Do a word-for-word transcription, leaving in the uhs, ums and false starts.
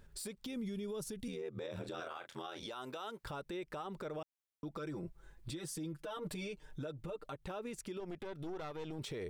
સિક્કિમ યુનિવર્સિટીએ બે હજાર આઠમાં યાંગાંગ ખાતે કામ કરવાનું શરૂ કર્યું, જે સિંગતામથી લગભગ અઠ્ઠાવીસ કિલોમીટર દૂર આવેલું છે.